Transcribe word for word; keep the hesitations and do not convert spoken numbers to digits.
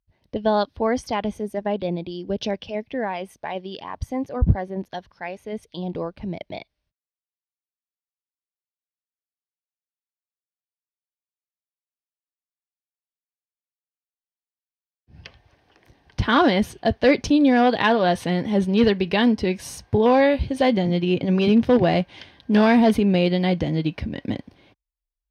Develop four statuses of identity, which are characterized by the absence or presence of crisis and or commitment. Thomas, a thirteen-year-old adolescent, has neither begun to explore his identity in a meaningful way, nor has he made an identity commitment.